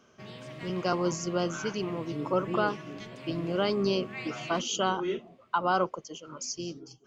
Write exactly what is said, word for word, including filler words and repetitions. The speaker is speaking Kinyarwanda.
ingabo ziba ziri mu bikorwa binyuranye bifasha abarokotse Jenoside